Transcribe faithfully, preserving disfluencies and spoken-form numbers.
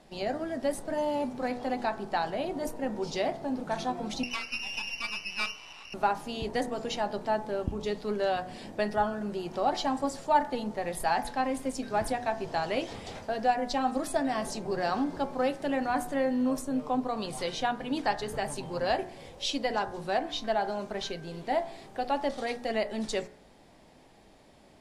Premierul despre proiectele capitalei, despre buget, pentru că, așa cum știți, va fi dezbătut și adoptat bugetul pentru anul viitor și am fost foarte interesați care este situația capitalei, deoarece am vrut să ne asigurăm că proiectele noastre nu sunt compromise și am primit aceste asigurări și de la guvern și de la domnul președinte că toate proiectele încep